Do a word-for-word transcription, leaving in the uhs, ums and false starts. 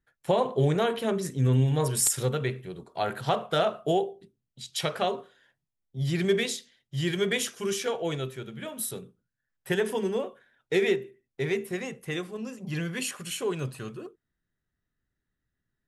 falan oynarken biz inanılmaz bir sırada bekliyorduk. Arka, hatta o çakal yirmi beş yirmi beş kuruşa oynatıyordu biliyor musun? Telefonunu, evet evet evet, telefonunu yirmi beş kuruşa oynatıyordu.